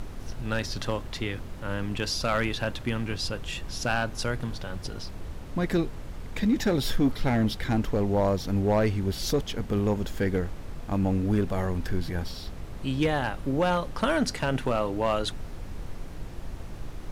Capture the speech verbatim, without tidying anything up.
It's nice to talk to you. I'm just sorry it had to be under such sad circumstances. Michael, can you tell us who Clarence Cantwell was and why he was such a beloved figure among wheelbarrow enthusiasts? Yeah, well, Clarence Cantwell was